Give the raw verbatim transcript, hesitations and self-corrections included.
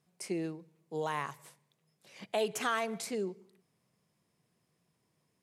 to laugh, a time to